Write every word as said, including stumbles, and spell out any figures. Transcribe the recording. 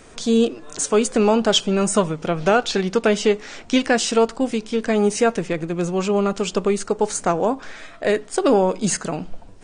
Taki swoisty montaż finansowy, prawda? Czyli tutaj się kilka środków i kilka inicjatyw jak gdyby złożyło na to, że to boisko powstało. Co było iskrą?